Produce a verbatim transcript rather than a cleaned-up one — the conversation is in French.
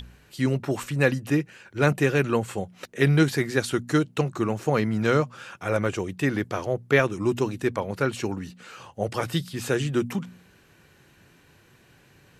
qui ont pour finalité l'intérêt de l'enfant. Elles ne s'exercent que tant que l'enfant est mineur. À la majorité, les parents perdent l'autorité parentale sur lui. En pratique, il s'agit de toute